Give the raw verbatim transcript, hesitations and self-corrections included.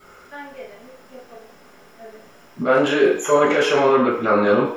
Ben gelelim, yapalım. Evet. Bence sonraki aşamaları da planlayalım.